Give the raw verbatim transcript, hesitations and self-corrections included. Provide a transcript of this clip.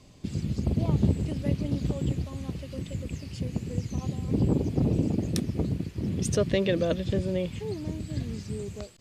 Yeah, because right when you pulled your phone up to go take a picture, you put it fall down. He's still thinking about it, isn't he?